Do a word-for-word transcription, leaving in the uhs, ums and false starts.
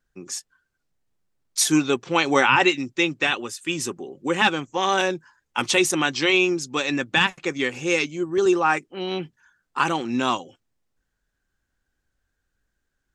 things to the point where I didn't think that was feasible. We're having fun. I'm chasing my dreams, but in the back of your head, you're really like, mm, I don't know.